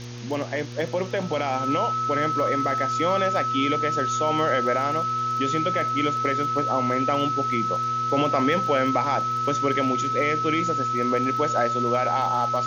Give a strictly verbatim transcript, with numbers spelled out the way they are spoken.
bueno, es, es por temporadas, ¿no? Por ejemplo, en vacaciones, aquí lo que es el summer, el verano, yo siento que aquí los precios pues aumentan un poquito, como también pueden bajar, pues porque muchos eh, turistas deciden venir pues a ese lugar a, a pasar